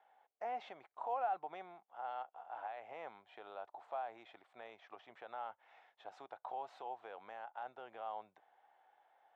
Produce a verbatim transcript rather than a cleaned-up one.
שמכל האלבומים ההם של התקופה ההיא שלפני שלושים שנה, שעשו את הקרוס אובר מהאנדרגראונד